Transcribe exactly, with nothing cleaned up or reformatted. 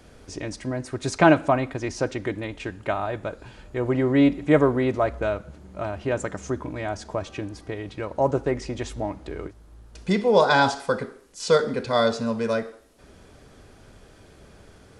his instruments, which is kind of funny because he's such a good-natured guy. But you know, when you read, if you ever read like the, uh, he has like a frequently asked questions page. You know, all the things he just won't do. People will ask for certain guitars, and he'll be like,